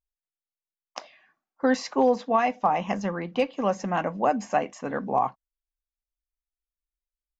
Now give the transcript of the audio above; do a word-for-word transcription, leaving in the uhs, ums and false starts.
Her school's Wi-Fi has a ridiculous amount of websites that are blocked.